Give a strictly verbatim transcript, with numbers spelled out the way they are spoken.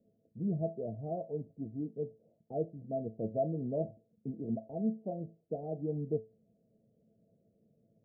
Wie hat der Herr uns gesegnet, als sich meine Versammlung noch in ihrem Anfangsstadium befindet?